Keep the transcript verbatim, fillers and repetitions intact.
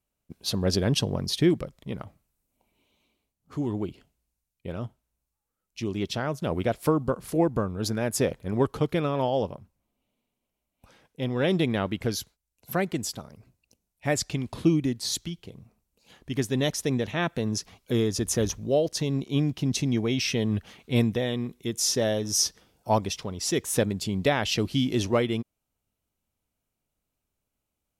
some residential ones too, but you know, who are we? You know, Julia Childs? No, we got four, four burners and that's it. And we're cooking on all of them. And we're ending now because Frankenstein has concluded speaking. Because the next thing that happens is it says Walton in continuation, and then it says August twenty-sixth, seventeen dash. So he is writing